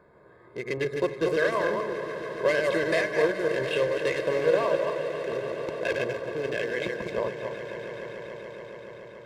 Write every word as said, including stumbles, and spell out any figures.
You can just flip this around, run it through backwards, and she'll take some of it out. I've been doing that already.